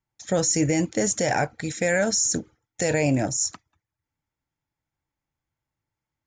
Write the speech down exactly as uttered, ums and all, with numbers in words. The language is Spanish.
procedentes de acuíferos subterráneos.